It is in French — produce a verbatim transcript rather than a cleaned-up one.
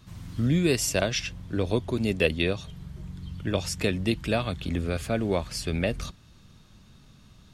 L'U S H le reconnaît d'ailleurs lorsqu'elle déclare qu'il va falloir se mettre